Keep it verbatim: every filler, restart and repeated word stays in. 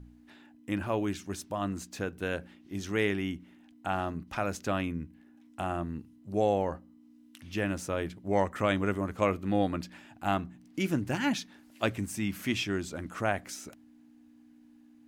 in how it responds to the Israeli-Palestine um, um, war, genocide, war crime, whatever you want to call it at the moment. Um, even that, I can see fissures and cracks.